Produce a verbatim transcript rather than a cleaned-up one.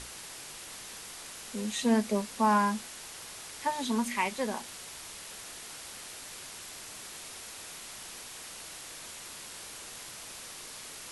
辐射的话，它是什么材质的？